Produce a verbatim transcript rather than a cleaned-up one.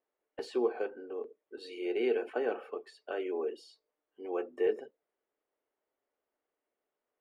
Asewḥel n uzyirir Firefox iOS n waddad.